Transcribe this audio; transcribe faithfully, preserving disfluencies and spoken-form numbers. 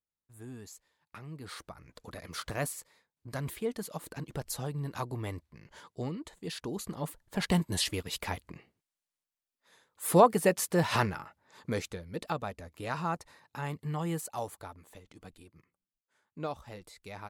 nervös, angespannt oder im Stress, dann fehlt es oft an überzeugenden Argumenten und wir stoßen auf Verständnisschwierigkeiten. Vorgesetzte Hanna möchte Mitarbeiter Gerhard ein neues Aufgabenfeld übergeben. Noch hält Gerhard